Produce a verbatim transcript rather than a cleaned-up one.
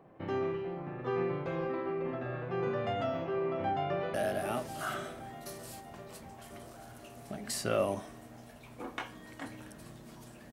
That out like so.